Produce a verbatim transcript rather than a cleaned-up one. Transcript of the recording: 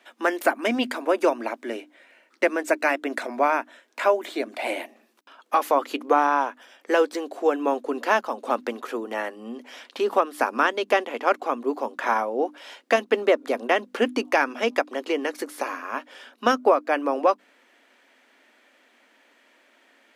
มันจะไม่มีคำว่ายอมรับเลยแต่มันจะกลายเป็นคำว่าเท่าเทียมแทนออฟอร์คิดว่าเราจึงควรมองคุณค่าของความเป็นครูนั้นที่ความสามารถในการถ่ายทอดความรู้ของเขาการเป็นแบบอย่างด้านพฤติกรรมให้กับนักเรียนนักศึกษามากกว่าการมองว่า